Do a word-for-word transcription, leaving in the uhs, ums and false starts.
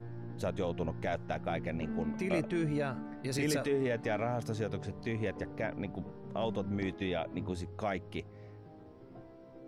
sä oot joutunut käyttää kaiken niin kuin, tili tyhjä ja tili sä... tyhjät ja rahastosijoitukset tyhjät ja kä, niin kuin autot myyty ja niin kuin kaikki.